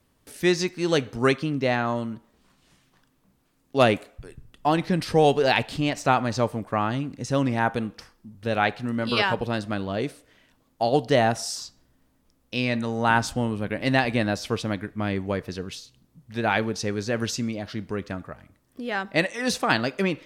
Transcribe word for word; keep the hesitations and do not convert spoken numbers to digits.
physically like breaking down, like uncontrollably. Like, I can't stop myself from crying. It's only happened that I can remember yeah. a couple times in my life. All deaths, and the last one was my grand. And that again, that's the first time my my wife has ever that I would say was ever seen me actually break down crying. Yeah, and it was fine. Like I mean,